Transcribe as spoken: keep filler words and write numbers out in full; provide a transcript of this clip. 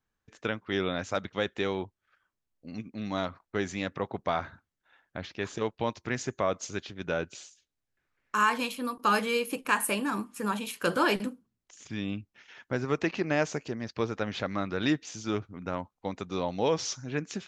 tranquilo, né? Sabe que vai ter o- um- uma coisinha para ocupar. Acho que esse é o ponto principal dessas atividades. A gente não pode ficar sem, não, senão a gente fica doido. Sim. Mas eu vou ter que ir nessa, que a minha esposa tá me chamando ali, preciso dar conta do almoço. A gente se